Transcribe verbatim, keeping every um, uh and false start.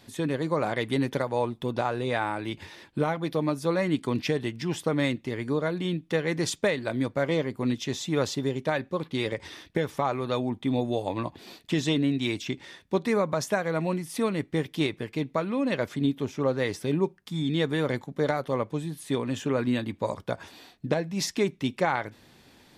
l'azione regolare viene travolto dalle ali. L'arbitro Mazzoleni concede giustamente il rigore all'Inter ed espella, a mio parere con eccessiva severità, il portiere per fallo da ultimo uomo. Cesena in dieci. Poteva bastare la munizione perché? Perché il pallone era finito sulla destra e Lucchini aveva recuperato la posizione sulla linea di porta. Dal dischetto Icardi